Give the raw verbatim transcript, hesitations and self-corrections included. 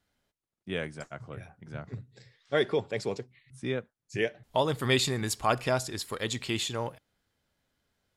Yeah, exactly. Yeah. Exactly. All right, cool. Thanks, Walter. See ya. See ya. All information in this podcast is for educational